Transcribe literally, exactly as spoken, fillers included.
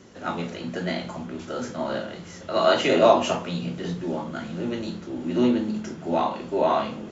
now with the Internet and computers and all that right actually a lot of shopping you can just do online you don't even need to you don't even need to go out you go out